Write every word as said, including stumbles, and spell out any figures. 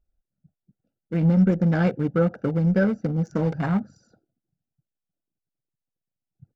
Remember the night we broke the windows in this old house?